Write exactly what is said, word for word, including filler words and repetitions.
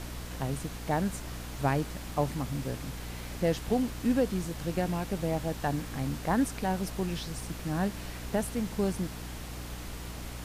dreißig ganz weit aufmachen würden. Der Sprung über diese Triggermarke wäre dann ein ganz klares bullisches Signal, das den Kursen